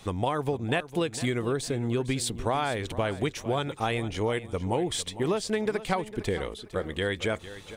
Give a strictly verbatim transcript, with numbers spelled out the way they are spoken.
the Marvel Netflix universe, and you'll be surprised by which one I enjoyed the most. You're listening to The Couch Potatoes. Brett McGarry, Jeff